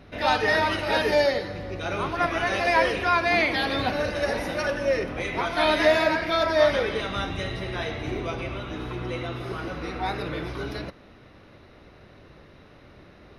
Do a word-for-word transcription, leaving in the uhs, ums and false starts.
Bagaimana